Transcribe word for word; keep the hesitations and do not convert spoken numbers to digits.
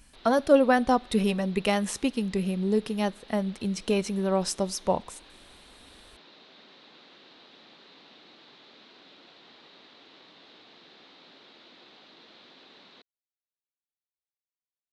Anatoly went up to him and began speaking to him, looking at and indicating the Rostov's box.